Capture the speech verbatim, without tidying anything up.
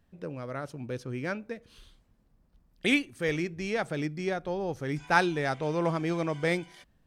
Un abrazo, un beso gigante. Y feliz día, feliz día a todos, feliz tarde a todos los amigos que nos ven